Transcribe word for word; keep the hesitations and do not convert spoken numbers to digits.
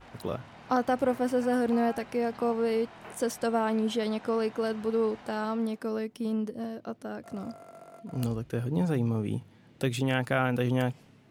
Takhle. A ta profese zahrnuje taky jako cestování, že několik let budou tam, několik jinde a tak, no. No tak to je hodně zajímavý. Takže nějaká, takže nějak,